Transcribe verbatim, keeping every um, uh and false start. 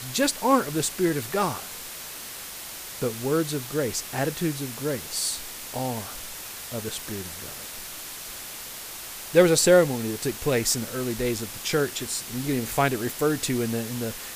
just aren't of the Spirit of God. But words of grace, attitudes of grace, are of the Spirit of God. There was a ceremony that took place in the early days of the church. It's, you can even find it referred to in the in the